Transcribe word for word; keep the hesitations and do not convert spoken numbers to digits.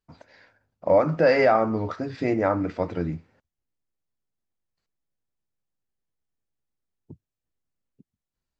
هو انت ايه يا عم مختفي فين يا عم الفترة دي؟